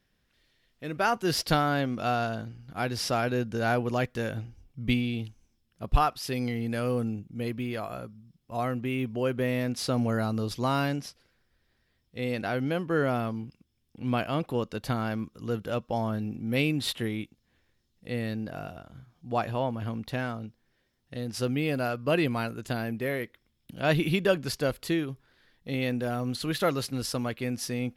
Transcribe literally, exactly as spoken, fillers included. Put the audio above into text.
And about this time, uh, I decided that I would like to be a pop singer, you know, and maybe uh, R and B, boy band, somewhere around those lines. And I remember um, my uncle at the time lived up on Main Street in uh, Whitehall, my hometown. And so me and a buddy of mine at the time, Derek, uh, he, he dug the stuff too. And um, so we started listening to some like N Sync